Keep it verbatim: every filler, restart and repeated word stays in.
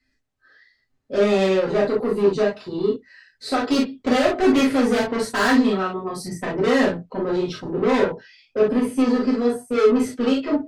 É, eu já estou com o vídeo aqui. Só que para eu poder fazer a postagem lá no nosso Instagram, como a gente combinou, eu preciso que você me explique um